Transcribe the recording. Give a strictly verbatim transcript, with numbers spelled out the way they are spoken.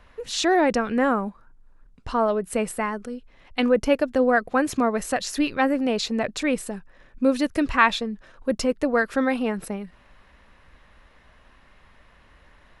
Sure, I don't know, Paula would say sadly, and would take up the work once more with such sweet resignation that Teresa, moved with compassion, would take the work from her hand, saying,